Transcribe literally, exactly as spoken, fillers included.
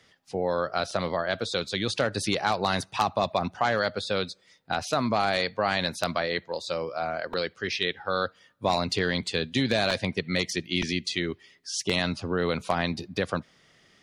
for uh, some of our episodes. So you'll start to see outlines pop up on prior episodes, uh, some by Brian and some by April. So uh, I really appreciate her volunteering to do that. I think it makes it easy to scan through and find different